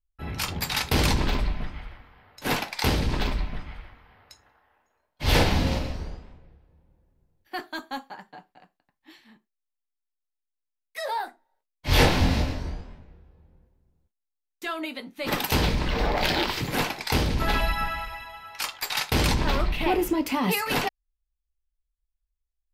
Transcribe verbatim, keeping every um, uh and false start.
Don't even think. Okay. What is my task? Here we go.